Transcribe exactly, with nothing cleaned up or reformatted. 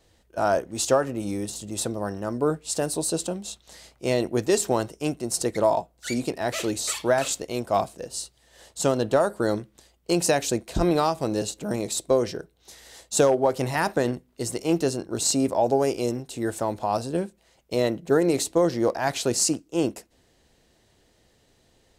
uh, we started to use to do some of our number stencil systems. And with this one, the ink didn't stick at all. So you can actually scratch the ink off this. So in the darkroom, ink's actually coming off on this during exposure. So what can happen is the ink doesn't receive all the way into your film positive, and during the exposure you'll actually see ink